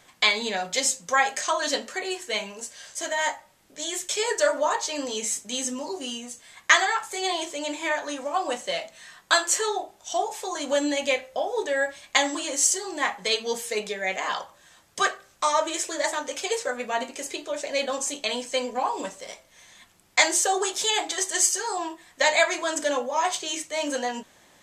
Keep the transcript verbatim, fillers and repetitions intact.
and, you know, just bright colors and pretty things, so that these kids are watching these, these movies and they're not seeing anything inherently wrong with it. Until, hopefully, when they get older and we assume that they will figure it out. But obviously that's not the case for everybody, because people are saying they don't see anything wrong with it. And so we can't just assume that everyone's going to watch these things and then